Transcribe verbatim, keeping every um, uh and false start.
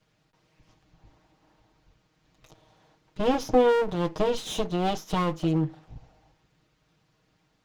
песня две тысячи двести один.